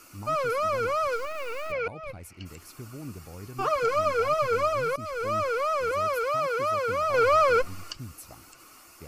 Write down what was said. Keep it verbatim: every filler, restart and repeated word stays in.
Manches übernimmt. Der Baupreisindex für Wohngebäude machte einen weiteren Riesensprung, der selbst hartgesottene Bauherren in die Knie zwang.